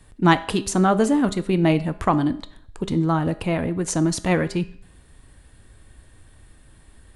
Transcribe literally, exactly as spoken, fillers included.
Might keep some others out if we made her prominent, put in Lila Carey with some asperity.